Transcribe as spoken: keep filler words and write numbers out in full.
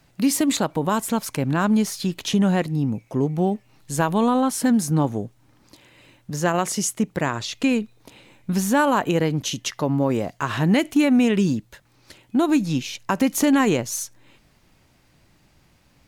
Když jsem šla po Václavském náměstí k činohernímu klubu, zavolala jsem znovu. Vzala jsi ty prášky? Vzala, Irenčičko moje, a hned je mi líp. No vidíš, a teď se najes.